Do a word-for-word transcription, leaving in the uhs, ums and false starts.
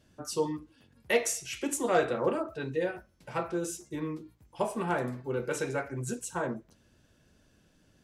zum Ex-Spitzenreiter, oder? Denn der hat es in Hoffenheim, oder besser gesagt in Sitzheim,